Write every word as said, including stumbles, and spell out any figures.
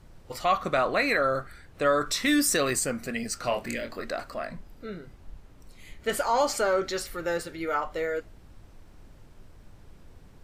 we'll talk about later, there are two silly symphonies called The Ugly Duckling. Mm. This also, just for those of you out there,